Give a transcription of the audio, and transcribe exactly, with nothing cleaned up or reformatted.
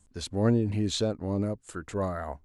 This morning he sent one up for trial.